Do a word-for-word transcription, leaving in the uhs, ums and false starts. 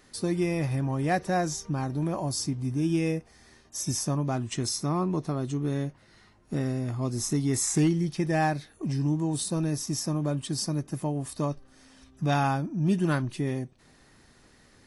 سایه حمایت از مردم آسیب دیده سیستان و بلوچستان با توجه به حادثه سیلی که در جنوب استان سیستان و بلوچستان اتفاق افتاد و میدونم که